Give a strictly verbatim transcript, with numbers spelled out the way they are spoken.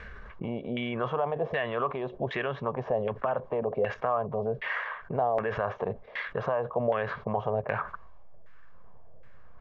Y, y no solamente se dañó lo que ellos pusieron, sino que se dañó parte de lo que ya estaba. Entonces, nada, un desastre. Ya sabes cómo es, cómo son acá.